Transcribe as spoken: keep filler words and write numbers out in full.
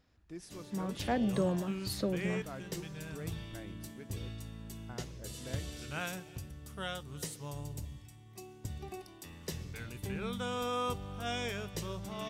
Молчать дома, судно. Tonight, crowd was small, barely filled up half the hall.